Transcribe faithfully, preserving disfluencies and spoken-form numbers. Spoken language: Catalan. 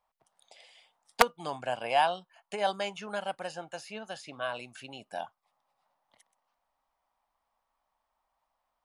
Tot nombre real té almenys una representació decimal infinita.